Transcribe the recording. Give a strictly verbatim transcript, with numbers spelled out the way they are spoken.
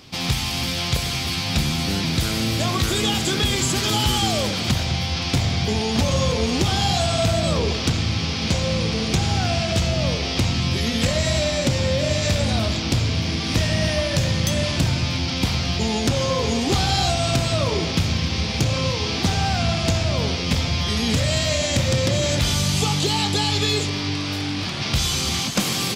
Now repeat after me, sing along. Whoa, whoa, whoa.